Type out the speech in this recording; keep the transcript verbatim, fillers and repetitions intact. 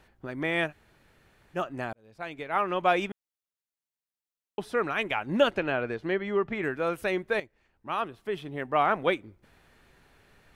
I'm like, man, nothing out of this. I ain't get. I don't know about even the sermon. I ain't got nothing out of this. Maybe you or Peter does the same thing. Bro, I'm just fishing here, bro. I'm waiting.